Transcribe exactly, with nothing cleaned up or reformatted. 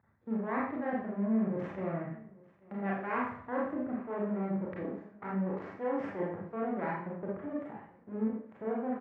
He writes about the moon in the sky, and at last halting before the mantelpiece, on which still stood the photograph of Perdita, in silver